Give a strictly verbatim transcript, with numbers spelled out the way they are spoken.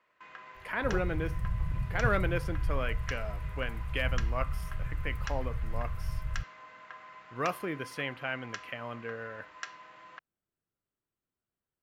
Kind of reminiscent, kind of reminiscent to like uh, when Gavin Lux, I think they called up Lux, roughly the same time in the calendar.